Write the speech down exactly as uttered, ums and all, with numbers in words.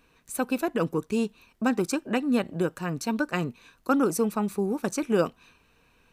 Sau khi phát động cuộc thi, ban tổ chức đã nhận được hàng trăm bức ảnh có nội dung phong phú và chất lượng.